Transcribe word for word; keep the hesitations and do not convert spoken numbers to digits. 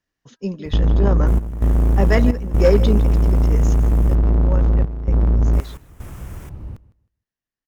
of English and German, I value engaging activities that involve everyday conversation.